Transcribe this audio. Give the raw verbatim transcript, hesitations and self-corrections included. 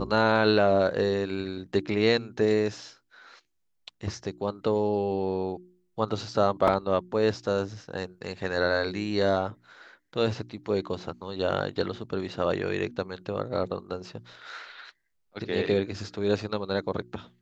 personal, la- el de clientes, este, cuánto, cuánto se estaban pagando apuestas en, en general al día, todo ese tipo de cosas, ¿no? Ya, ya lo supervisaba yo directamente, valga la redundancia. Tenía que Ok. ver que se estuviera haciendo de manera correcta.